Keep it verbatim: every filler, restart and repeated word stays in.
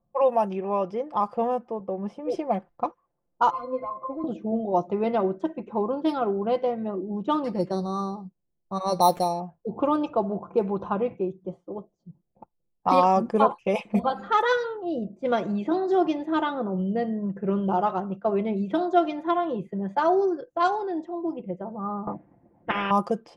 로만 이루어진? 아, 그러면 또 너무 어, 심심할까? 아, 아니, 난 그것도 좋은 것 같아. 왜냐, 어차피 결혼 생활 오래되면 우정이 되잖아. 아, 맞아. 어, 그러니까 뭐 그게 뭐 다를 게 있겠어. 그치? 그냥 아, 뭔가, 그렇게. 뭔가 사랑이 있지만 이성적인 사랑은 없는 그런 나라가 아닐까? 왜냐면 이성적인 사랑이 있으면 싸우, 싸우는 천국이 되잖아. 아, 그치.